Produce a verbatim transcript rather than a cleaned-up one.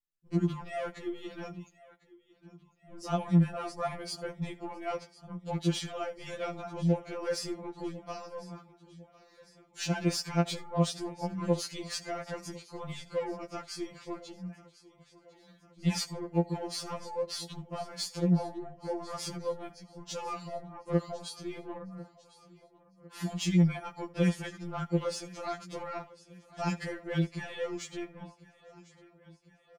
Budú nejaké výhrady. Zaujme nás najmä spätný pohľad, potešil aj výhrad na hlboké lesy v okolí Mánova. Všade skáče množstvo obrovských skákacích koníkov a tak si ich fotíme. Neskôr okolo samot stúpame strmou lúkou na sebo medzi Kučalachom a vrchom Strýbor. Fučíme ako defekt na kolese traktora, také veľké je už temno.